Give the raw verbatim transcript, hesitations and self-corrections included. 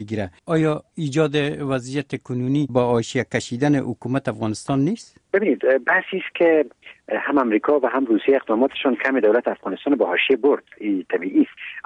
گیره. آیا ایجاد وضعیت کنونی با حاشیه کشیدن حکومت افغانستان نیست؟ ببینید بحثی است که هم امریکا و هم روسیه اقداماتشون کم دولت افغانستان با حاشیه برد. این طبیعی است.